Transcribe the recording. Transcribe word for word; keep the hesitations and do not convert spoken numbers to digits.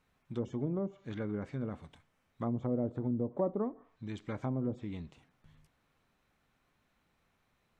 dos segundos es la duración de la foto. Vamos ahora al segundo cuatro, desplazamos lo siguiente.